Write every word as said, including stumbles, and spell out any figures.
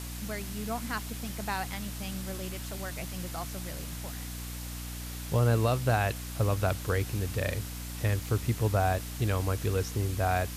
where you don't have to think about anything related to work, I think is also really important. Well, and I love that. I love that break in the day. And for people that, you know, might be listening that